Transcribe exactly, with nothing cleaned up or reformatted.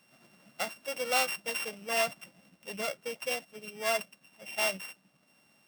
After the last person left, the doctor carefully wiped her hands.